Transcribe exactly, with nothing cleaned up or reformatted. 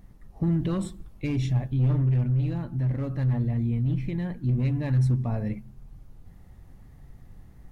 Juntos, ella y Hombre Hormiga derrotan al alienígena y vengan a su padre.